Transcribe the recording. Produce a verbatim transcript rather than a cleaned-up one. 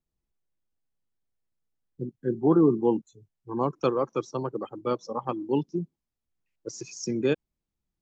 البوري والبلطي. انا اكتر اكتر سمكه بحبها بصراحه البلطي، بس في السنجاري